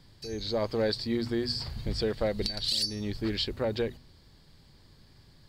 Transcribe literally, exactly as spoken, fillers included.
Stage is authorized to use these. It's been certified by National Indian Youth Leadership Project.